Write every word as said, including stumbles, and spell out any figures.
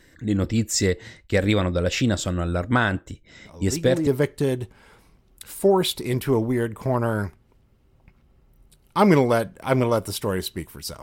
Le notizie che arrivano dalla Cina sono allarmanti. Gli esperti evicted, forced into a weird corner. I'm going to let I'm going to let the story speak for itself.